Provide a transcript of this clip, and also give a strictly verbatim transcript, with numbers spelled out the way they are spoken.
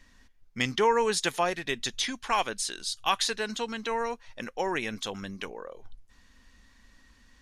Mindoro is divided into two provinces, Occidental Mindoro and Oriental Mindoro.